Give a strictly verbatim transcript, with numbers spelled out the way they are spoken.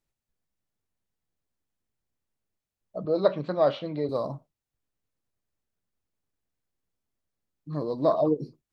بيقول لك مئتين وعشرين جيجا اه. والله أوي.